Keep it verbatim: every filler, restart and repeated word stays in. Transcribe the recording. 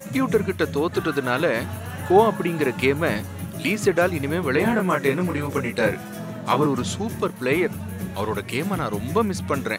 Computer கிட்ட தோத்துட்டதுனால கோ அப்படிங்கிற கேமை லீ செடால் இனிமே விளையாட மாட்டேன்னு முடிவு பண்ணிட்டாரு. அவர் ஒரு சூப்பர் பிளேயர். அவரோட கேமை நான் ரொம்ப மிஸ் பண்றேன்.